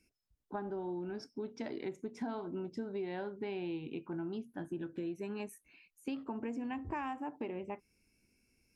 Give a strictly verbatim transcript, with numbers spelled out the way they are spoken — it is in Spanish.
cuando uno escucha, he escuchado muchos videos de economistas y lo que dicen es, sí, cómprese una casa, pero esa